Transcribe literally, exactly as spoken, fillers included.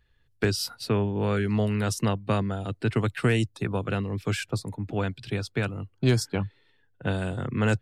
så var ju många snabba med att, jag tror det var Creative var väl en av de första som kom på M P tre-spelaren. Just ja. Men ett